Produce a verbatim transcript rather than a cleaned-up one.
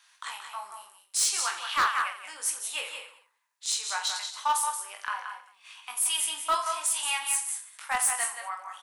I am only too unhappy at losing you. She rushed impulsively at Ivan, and seizing both his hands, pressed them warmly.